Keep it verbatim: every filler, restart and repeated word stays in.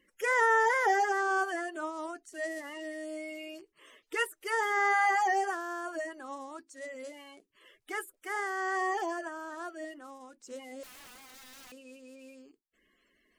que de noche, que es que era de noche, que es que era de noche.